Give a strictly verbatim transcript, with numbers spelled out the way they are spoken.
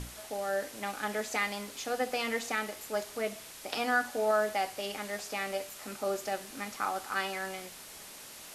for, you know, understanding, show that they understand its liquid, the inner core, that they understand it's composed of metallic iron and